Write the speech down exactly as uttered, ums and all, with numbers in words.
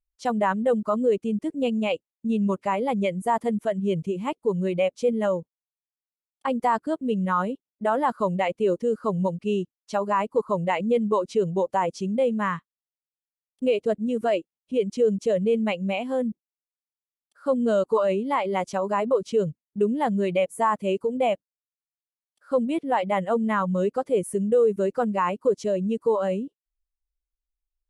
trong đám đông có người tin tức nhanh nhạy, nhìn một cái là nhận ra thân phận hiển thị hách của người đẹp trên lầu. Anh ta cướp mình nói, đó là Khổng đại tiểu thư Khổng Mộng Kỳ, cháu gái của Khổng đại nhân bộ trưởng Bộ Tài chính đây mà. Nghệ thuật như vậy, hiện trường trở nên mạnh mẽ hơn. Không ngờ cô ấy lại là cháu gái bộ trưởng, đúng là người đẹp ra thế cũng đẹp. Không biết loại đàn ông nào mới có thể xứng đôi với con gái của trời như cô ấy.